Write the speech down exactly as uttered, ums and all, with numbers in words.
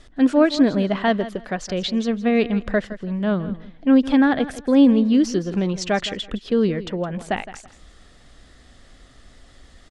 Unfortunately, the habits of crustaceans are very imperfectly known, and we cannot explain the uses of many structures peculiar to one sex.